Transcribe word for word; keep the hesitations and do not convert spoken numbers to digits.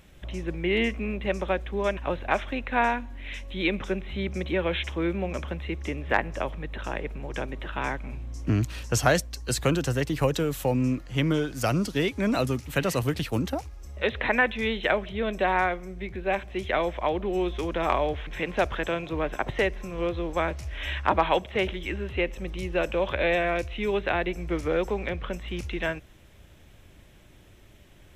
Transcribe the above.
Diese milden Temperaturen aus Afrika, die im Prinzip mit ihrer Strömung im Prinzip den Sand auch mittreiben oder mittragen. Das heißt, es könnte tatsächlich heute vom Himmel Sand regnen? Also fällt das auch wirklich runter? Es kann natürlich auch hier und da, wie gesagt, sich auf Autos oder auf Fensterbrettern sowas absetzen oder sowas. Aber hauptsächlich ist es jetzt mit dieser doch äh, cirrusartigen Bewölkung im Prinzip, die dann